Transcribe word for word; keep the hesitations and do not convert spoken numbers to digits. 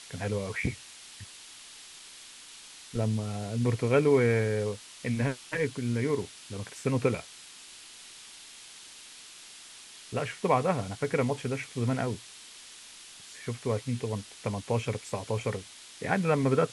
كان حلو قوي. لما البرتغال والنهائي اليورو لما كريستيانو طلع. لا شفته بعدها، انا فاكر الماتش ده شفته زمان قوي. شفته ألفين وتمنتاشر تسعتاشر، يعني لما بدأت